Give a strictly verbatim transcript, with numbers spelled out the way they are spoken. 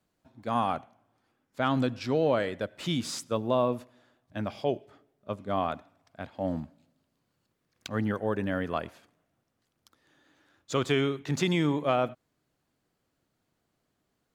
God, found the joy, the peace, the love, and the hope of God at home or in your ordinary life. So to continue uh,